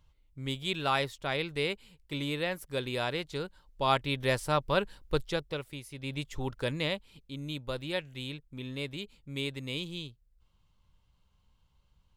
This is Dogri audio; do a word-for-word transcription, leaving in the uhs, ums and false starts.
मिगी लाइफस्टाइल दे क्लीयरैंस गलियारे च पार्टी ड्रैस्सा पर पच्हत्तर फीसदी दी छूटा कन्नै इन्नी बधिया डील मिलने दी मेद नेईं ही।